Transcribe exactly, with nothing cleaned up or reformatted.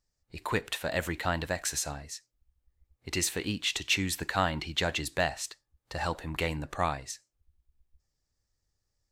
equipped for every kind of exercise. It is for each to choose the kind he judges best to help him gain the prize.